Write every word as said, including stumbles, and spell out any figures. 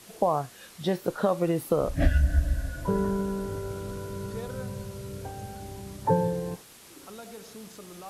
far just to cover this up.